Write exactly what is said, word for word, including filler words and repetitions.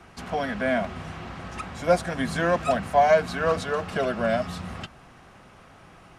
It's pulling it down. So that's going to be zero point five zero zero kilograms.